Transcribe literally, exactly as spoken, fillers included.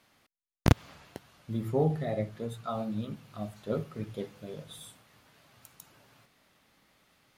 The four characters are named after cricket players.